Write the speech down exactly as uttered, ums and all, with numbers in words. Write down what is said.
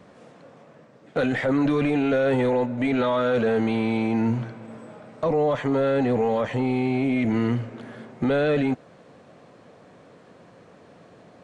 الحمد لله رب العالمين الرحمن الرحيم مالك